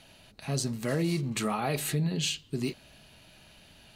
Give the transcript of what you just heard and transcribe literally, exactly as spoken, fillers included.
has a very dry finish with the